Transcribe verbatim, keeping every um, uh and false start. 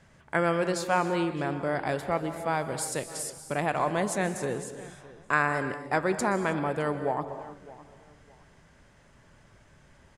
I remember this family member, I was probably five or six, but I had all my senses, and every time my mother walked